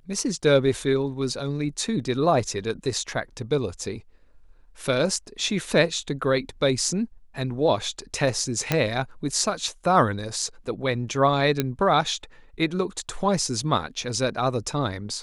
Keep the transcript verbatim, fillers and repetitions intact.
Missus Durbeyfield was only too delighted at this tractability. First, she fetched a great basin and washed Tess's hair with such thoroughness that when dried and brushed, it looked twice as much as at other times.